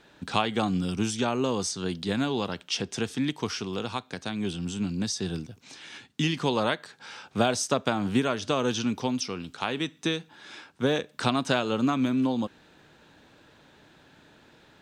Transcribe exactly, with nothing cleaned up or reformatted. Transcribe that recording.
Kayganlığı, rüzgarlı havası ve genel olarak çetrefilli koşulları hakikaten gözümüzün önüne serildi. İlk olarak Verstappen virajda aracının kontrolünü kaybetti ve kanat ayarlarından memnun olmadı.